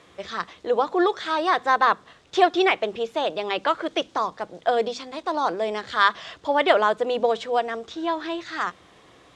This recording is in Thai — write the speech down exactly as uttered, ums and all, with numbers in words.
ค่ะหรือว่าคุณลูกค้าอยากจะแบบเที่ยวที่ไหนเป็นพิเศษยังไงก็คือติดต่อกับเออดิฉันได้ตลอดเลยนะคะเพราะว่าเดี๋ยวเราจะมีโบรชัวร์นำเที่ยวให้ค่ะ